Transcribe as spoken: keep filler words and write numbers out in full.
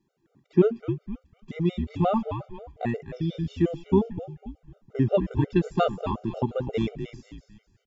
Two, image and issue two, we hope to purchase some to common database.